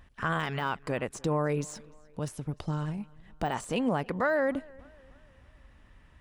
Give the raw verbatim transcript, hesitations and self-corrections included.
"I'm not good at stories," was the reply, "but I sing like a bird."